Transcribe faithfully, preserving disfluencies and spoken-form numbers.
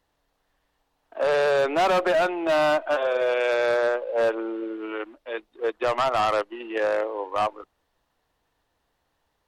نرى بأن الجامعة العربية وبعض